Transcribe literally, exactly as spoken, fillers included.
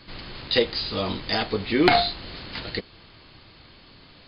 Take some apple juice.